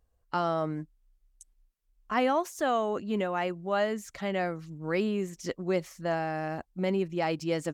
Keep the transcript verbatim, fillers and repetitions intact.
Um, I also, you know, I was kind of raised with the many of the ideas of